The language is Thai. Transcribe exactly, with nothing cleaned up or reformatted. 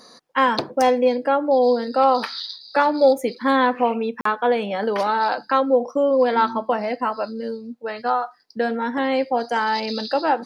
อะ แวนเรียน เก้า โมง งั้นก็ เก้า โมง สิบห้า พอมีพัก อะไรอย่างเงี้ย หรือว่า เก้า โมงครึ่ง เวลาเขาปล่อยให้พักแป๊บหนึ่ง แวนก็เดินมาให้ พอใจ มันก็แบบ